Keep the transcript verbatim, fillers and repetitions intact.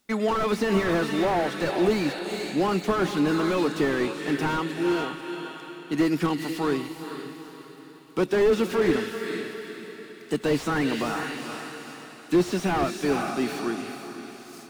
Every one of us in here has lost at least one person in the military in times of war. It didn't come for free. But there is a freedom that they sang about. This is how it feels to be free.